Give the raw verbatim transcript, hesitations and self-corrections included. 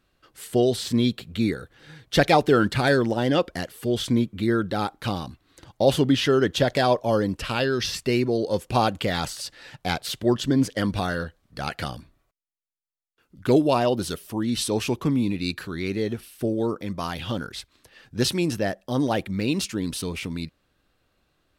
Full Sneak Gear. Check out their entire lineup at full sneak gear dot com. Also be sure to check out our entire stable of podcasts at sportsmans empire dot com. Go Wild is a free social community created for and by hunters. This means that unlike mainstream social media,